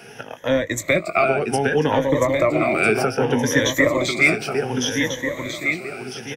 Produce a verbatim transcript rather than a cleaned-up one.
Äh, ins Bett, aber äh, ins Bett, ohne aufgewacht. Darum ist das heute ein bisschen schwer. Ohne Stehen, schwer, ohne Stehen, schwer, ohne Stehen.